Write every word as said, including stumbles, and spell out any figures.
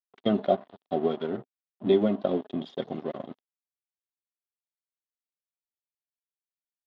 African Cup, however, they went out in the second round.